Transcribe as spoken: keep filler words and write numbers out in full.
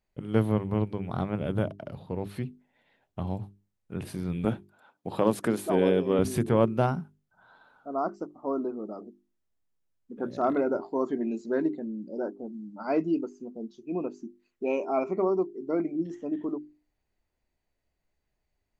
الليفر برضه عامل اداء خرافي اهو السيزون ده. وخلاص كده الس- لا بقى والله، السيتي ودع. انا عكسك في حوار الليفر على فكره. ما كانش عامل اداء خرافي بالنسبه لي، كان اداء كان عادي، بس ما كانش فيه منافسين. يعني على فكره برضه الدوري الانجليزي السنه دي كله